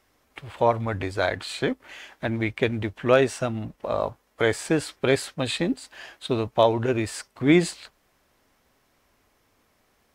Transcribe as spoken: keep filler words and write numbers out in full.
to form a desired shape, and we can deploy some uh, presses, press machines. So the powder is squeezed